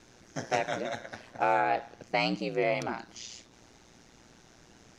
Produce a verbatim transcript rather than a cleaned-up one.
All right. Thank you very much.